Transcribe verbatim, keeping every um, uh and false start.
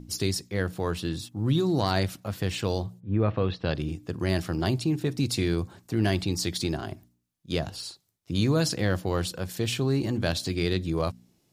States Air Force's real-life official U F O study that ran from nineteen fifty-two through nineteen sixty-nine. Yes, the U S Air Force officially investigated U F Os.